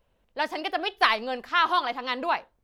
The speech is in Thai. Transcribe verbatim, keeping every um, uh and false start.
แล้วฉันก็จะไม่จ่ายเงินค่าห้องอะไรทั้งนั้นด้วย